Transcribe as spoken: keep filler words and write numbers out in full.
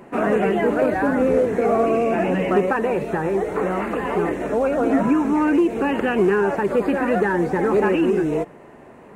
C'est pas laid, ça, hein? Non. Oui, oui. You voulez pas un an, ça, c'est plus dans ça, non, ça arrive.